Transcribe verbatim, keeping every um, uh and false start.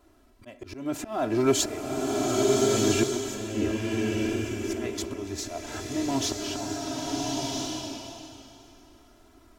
Mais je me fais mal, je le sais. Je vais faire exploser ça, même en sachant.